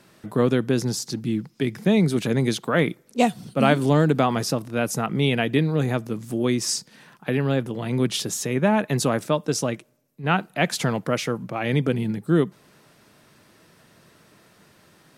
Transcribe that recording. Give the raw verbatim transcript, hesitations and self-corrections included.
grow their business to be big things, which I think is great. Yeah. But mm-hmm. I've learned about myself that that's not me. And I didn't really have the voice. I didn't really have the language to say that. And so I felt this like, not external pressure by anybody in the group,